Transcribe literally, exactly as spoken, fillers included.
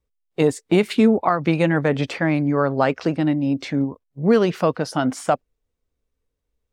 is if you are vegan or vegetarian, you are likely going to need to really focus on supplements